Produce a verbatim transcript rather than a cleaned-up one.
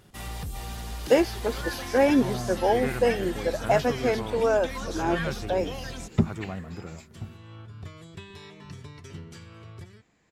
This was the strangest of all things that ever came to Earth from outer space. 가지고 많이 만들어요.